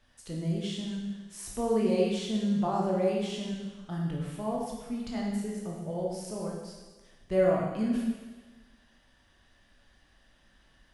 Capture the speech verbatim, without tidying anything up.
Obstination, spoliation, botheration, under false pretenses of all sorts. There are infinite